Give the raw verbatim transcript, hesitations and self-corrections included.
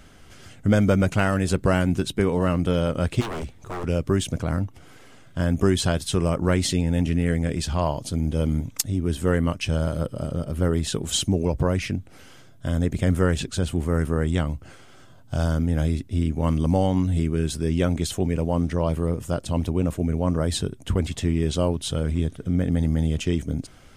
Remember, McLaren is a brand that's built around a, a Kiwi called uh, Bruce McLaren. And Bruce had sort of like racing and engineering at his heart. And um, he was very much a, a, a very sort of small operation. And he became very successful very, very young. Um, you know, he, he won Le Mans. He was the youngest Formula One driver of that time to win a Formula One race at twenty-two years old. So he had many, many, many achievements.